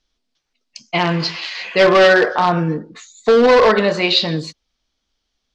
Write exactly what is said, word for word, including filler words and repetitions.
And there were um, four organizations